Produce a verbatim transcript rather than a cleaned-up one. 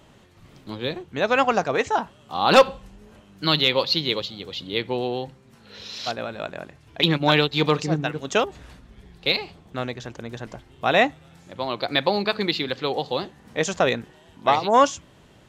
No sé. Mira con con la cabeza. ¡Ah, no! No llego, sí llego, sí llego, sí llego. Vale, vale, vale, vale. Ahí me muero, tío, ¿por qué me muero? ¿Mucho? ¿Qué? No, no hay que saltar, no hay que saltar. ¿Vale? Me pongo, el me pongo un casco invisible, Flow, ojo, eh. Eso está bien. Vamos.